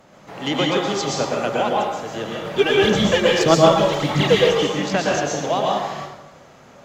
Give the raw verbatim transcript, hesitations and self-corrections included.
Les voitures qui sont à droite, c'est-à-dire de la musique, soit un petit peu plus ça à cet endroit.